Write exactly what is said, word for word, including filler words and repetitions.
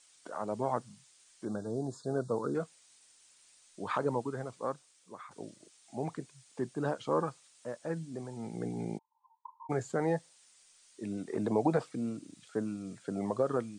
على بعد بملايين السنين الضوئيه، وحاجه موجوده هنا في الارض وممكن تدي لها اشاره في اقل من من من الثانيه اللي موجوده في في في المجره